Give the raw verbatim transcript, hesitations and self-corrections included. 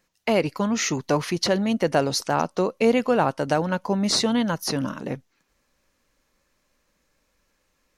È riconosciuta ufficialmente dallo Stato e regolata da una commissione nazionale.